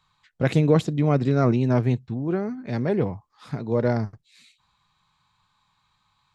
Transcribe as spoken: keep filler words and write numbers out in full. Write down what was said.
Para quem gosta de uma adrenalina, aventura, é a melhor. Agora,